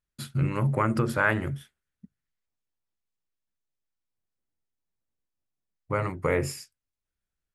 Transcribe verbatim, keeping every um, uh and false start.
en unos cuantos años. Bueno, pues